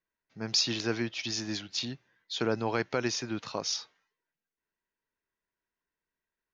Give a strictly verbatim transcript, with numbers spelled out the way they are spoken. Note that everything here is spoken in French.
Même s'ils avaient utilisé des outils, cela n'aurait pas laissé de traces.